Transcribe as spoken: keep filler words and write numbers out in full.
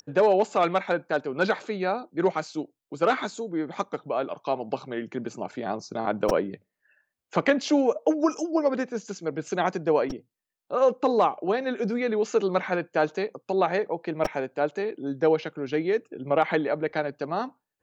الدوا وصل على المرحلة الثالثة ونجح فيها بيروح على السوق، وإذا راح على السوق بيحقق بقى الأرقام الضخمة اللي الكل بيصنع فيها عن الصناعة الدوائية. فكنت شو أول أول ما بديت أستثمر بالصناعات الدوائية اطلع وين الأدوية اللي وصلت للمرحلة الثالثة، اطلع هيك أوكي المرحلة الثالثة الدواء شكله جيد، المراحل اللي قبلها كانت تمام،